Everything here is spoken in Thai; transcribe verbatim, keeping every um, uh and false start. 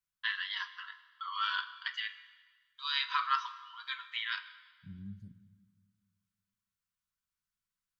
หลายๆอย่างนั่นแหละแบบว่าอาจจะด้วยภาพลักษณ์ของวงการดนตรีละอืม